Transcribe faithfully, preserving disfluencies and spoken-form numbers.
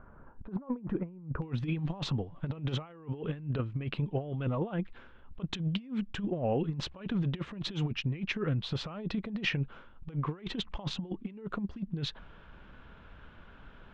does not mean to aim towards the impossible and undesirable end of making all men alike, but to give to all, in spite of the differences which nature and society condition, the greatest possible inner completeness